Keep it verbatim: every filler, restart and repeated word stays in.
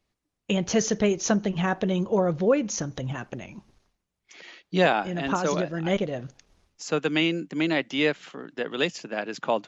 anticipate something happening or avoid something happening. Yeah, in a positive so, or negative. So the main the main idea for that relates to that is called